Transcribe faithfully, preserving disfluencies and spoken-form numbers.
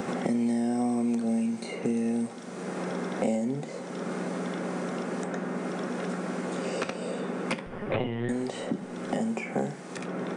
And now I'm going to end. And enter.